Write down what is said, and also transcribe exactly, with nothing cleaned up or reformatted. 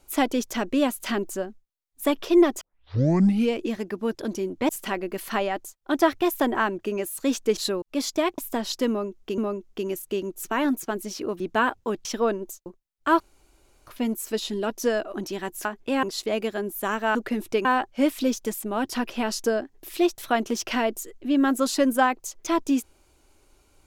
zahlte ich Tabeas Tante. Seit Kindertagen hier ihre Geburt und den Besttage gefeiert. Und auch gestern Abend ging es richtig so. Gestärkter Stimmung ging, ging es gegen zweiundzwanzig Uhr wie bar und rund. Auch wenn zwischen Lotte und ihrer Schwägerin Sarah zukünftiger höfliches Smalltalk herrschte, Pflichtfreundlichkeit, wie man so schön sagt, tat dies